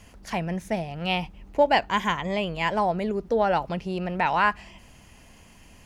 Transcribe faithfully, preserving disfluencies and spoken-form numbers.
ไขมันแฝงไงพวกแบบอาหารอะไรอย่างเงี้ยเราไม่รู้ตัวหรอกบางทีมันแบบว่า